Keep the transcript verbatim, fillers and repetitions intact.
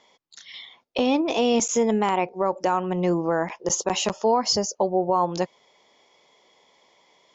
In a cinematic rope-down maneuver, the Special Forces overwhelm the